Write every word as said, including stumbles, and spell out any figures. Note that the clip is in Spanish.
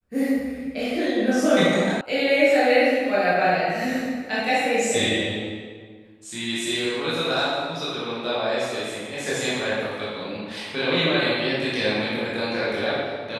Él no, él es alérgico a la palta. Acá se dice así. Sí, sí, sí, por eso ta- justo te preguntaba eso y sí, ese siempre es el factor común. Pero oye, Marian, fíjate que de momento me tengo que retirar.